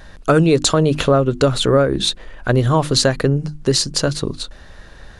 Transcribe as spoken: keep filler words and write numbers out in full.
Only a tiny cloud of dust arose, and in half a second this had settled.